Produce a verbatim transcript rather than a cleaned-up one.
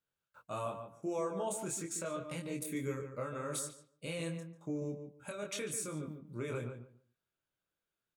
uh, who are mostly six, seven, and eight figure earners and who have achieved some really